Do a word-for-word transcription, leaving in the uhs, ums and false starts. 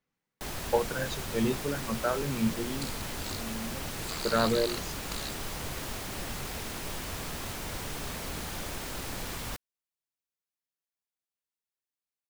Otras de sus películas notables incluyen Travels